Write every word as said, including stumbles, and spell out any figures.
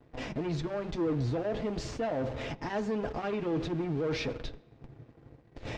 And he's going to exalt himself as an idol to be worshipped.